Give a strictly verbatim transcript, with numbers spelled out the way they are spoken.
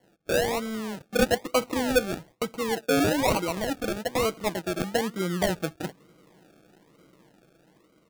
Eh, escribir, escribir un diario, ¿no? Pregunta que repetir veinte veces.